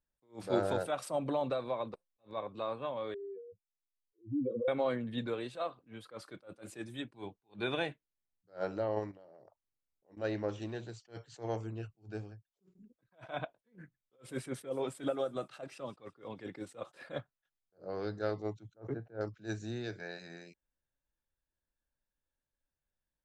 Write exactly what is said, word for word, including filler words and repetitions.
Faut, faut, faut Bah, faire semblant d'avoir d'avoir de l'argent, euh, et vivre vraiment une vie de Richard jusqu'à ce que tu atteignes cette vie pour, pour de vrai. bah, là, on a, on a imaginé, j'espère que ça va venir pour de vrai. C'est c'est- c'est la loi c'est la loi de l'attraction, en quelque en quelque sorte. Alors, regarde, en tout cas, c'était un plaisir et